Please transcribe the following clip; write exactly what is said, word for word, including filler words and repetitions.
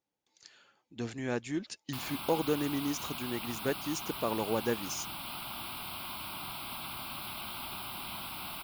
Devenu adulte, il fut ordonné ministre d'une église baptiste par le roi Davis.